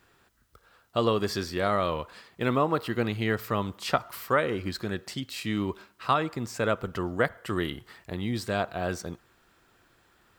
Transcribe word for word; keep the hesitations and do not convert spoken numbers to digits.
Hello, this is Yarrow. In a moment, you're going to hear from Chuck Frey, who's going to teach you how you can set up a directory and use that as an